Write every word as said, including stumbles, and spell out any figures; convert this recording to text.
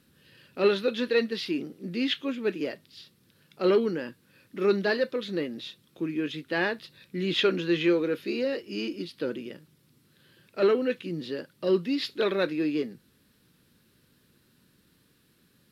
A les dotze trenta-cinc, discos variats. A la una, rondalla pels nens, curiositats, lliçons de geografia i història. A la una quinze, el disc del radioient.